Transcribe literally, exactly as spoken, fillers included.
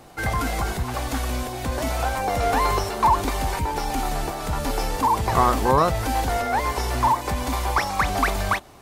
Alright, well that